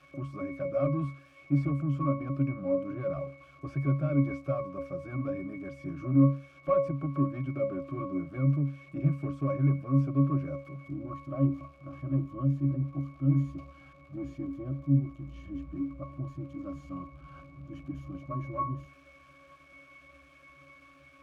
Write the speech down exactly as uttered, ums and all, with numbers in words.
recursos arrecadados e seu funcionamento de modo geral. O secretário de Estado da Fazenda, René Garcia Júnior, participou por vídeo da abertura do evento e reforçou a relevância do projeto. E mostrar a relevância e a importância desse evento no que diz respeito à conscientização das pessoas mais jovens